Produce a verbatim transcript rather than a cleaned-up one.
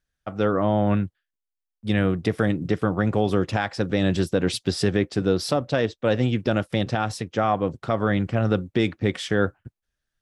have their own, you know, different, different wrinkles or tax advantages that are specific to those subtypes. But I think you've done a fantastic job of covering kind of the big picture